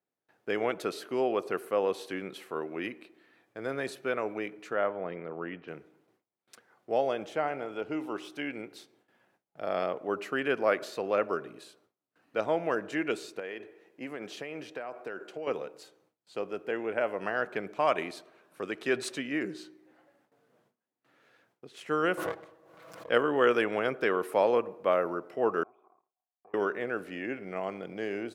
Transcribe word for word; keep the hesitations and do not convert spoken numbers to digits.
They went to school with their fellow students for a week, and then they spent a week traveling the region. While in China, the Hoover students uh, were treated like celebrities. The home where Judas stayed even changed out their toilets so that they would have American potties for the kids to use. It's terrific. Everywhere they went, they were followed by reporters. They were interviewed and on the news.